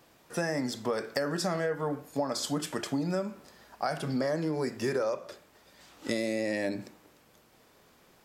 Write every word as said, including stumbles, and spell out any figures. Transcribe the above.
things, but every time I ever want to switch between them, I have to manually get up and